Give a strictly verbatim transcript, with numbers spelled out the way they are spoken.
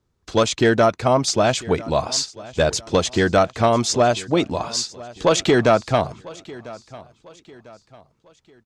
plushcare.com slash weight loss. That's plushcare.com slash weight loss. plushcare dot com.